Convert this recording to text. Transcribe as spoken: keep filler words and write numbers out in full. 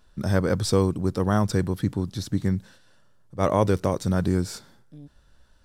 have an episode with a roundtable of people just speaking about all their thoughts and ideas.